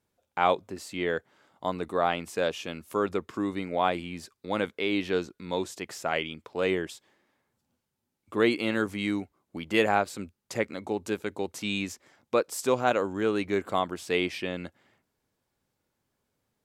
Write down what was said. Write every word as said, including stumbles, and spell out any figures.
out this year on the grind session, further proving why he's one of Asia's most exciting players. Great interview. We did have some technical difficulties, but still had a really good conversation.